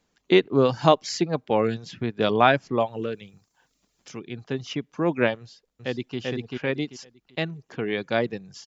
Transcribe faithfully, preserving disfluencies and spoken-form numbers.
It will help Singaporeans with their lifelong learning through internship programs, education credits, and career guidance.